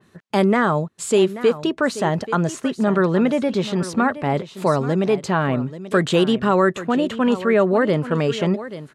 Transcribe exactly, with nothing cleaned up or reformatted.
And now, save fifty percent on the Sleep Number limited edition smart bed for a limited time. For J D Power twenty twenty-three award information,